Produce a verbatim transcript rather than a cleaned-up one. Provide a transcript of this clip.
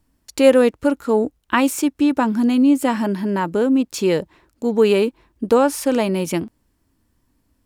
स्टेरइडफोरखौ आइसिपि बांहोनायनि जाहोन होन्नाबो मिथियो, गुबैयै द'ज सोलायनायजों।